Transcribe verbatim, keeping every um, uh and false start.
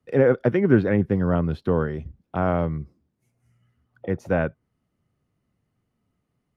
I think if there's anything around the story, um, it's that